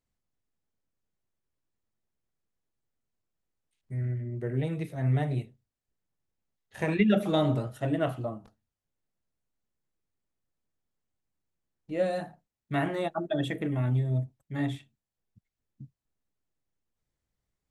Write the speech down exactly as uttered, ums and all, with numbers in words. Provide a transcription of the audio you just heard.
مم، برلين دي في ألمانيا. خلينا في لندن، خلينا في لندن. ياه، مع ان هي عامله مشاكل مع نيويورك. ماشي.